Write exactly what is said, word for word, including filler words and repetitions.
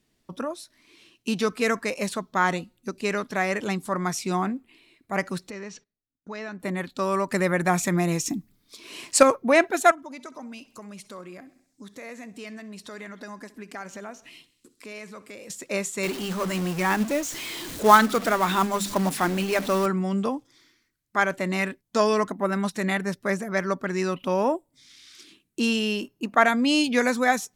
nosotros y yo quiero que eso pare. Yo quiero traer la información para que ustedes puedan tener todo lo que de verdad se merecen. So, voy a empezar un poquito con mi, con mi historia. Ustedes entienden mi historia, no tengo que explicárselas. Qué es lo que es, es ser hijo de inmigrantes, cuánto trabajamos como familia todo el mundo para tener todo lo que podemos tener después de haberlo perdido todo. Y, y para mí, yo les voy a